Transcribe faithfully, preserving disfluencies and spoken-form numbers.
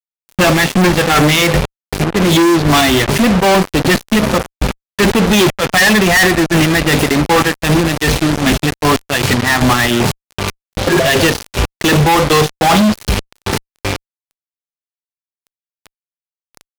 the measurements that are made. I'm going to use my uh, clipboard to just clip up. It could be, if I already had it as an image, I could import it. I'm going to just use my clipboard so I can have my, I just clipboard those points.